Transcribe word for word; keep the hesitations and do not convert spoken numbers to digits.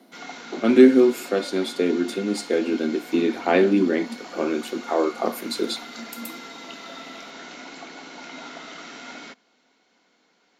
Underhill Fresno State routinely scheduled and defeated highly ranked opponents from power conferences.